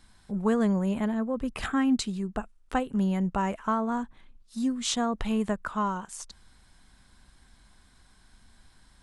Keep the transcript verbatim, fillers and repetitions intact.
Willingly, and I will be kind to you, but fight me, and by Allah, you shall pay the cost."